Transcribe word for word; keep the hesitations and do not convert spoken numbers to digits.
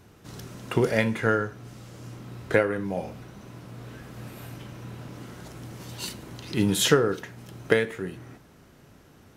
to enter pairing mode. Insert battery.